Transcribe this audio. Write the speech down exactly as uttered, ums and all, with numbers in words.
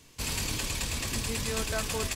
ভিডিওটা করতে